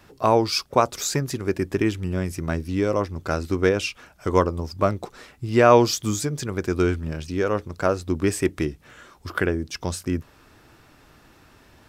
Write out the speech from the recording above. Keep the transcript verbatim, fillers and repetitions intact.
aos quatrocentos e noventa e três milhões e meio de euros no caso do B E S, agora Novo Banco, e aos duzentos e noventa e dois milhões de euros no caso do B C P. Os créditos concedidos